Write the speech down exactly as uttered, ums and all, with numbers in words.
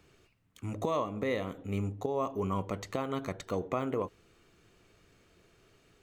Mkoa wa Mbeya ni mkoa unaopatikana katika upande wa